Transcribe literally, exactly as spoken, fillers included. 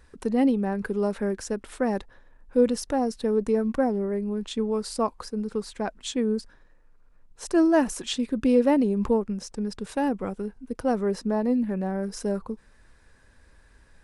that any man could love her except Fred, who had espoused her with the umbrella ring when she wore socks and little strapped shoes. Still less that she could be of any importance to Mister Fairbrother, the cleverest man in her narrow circle.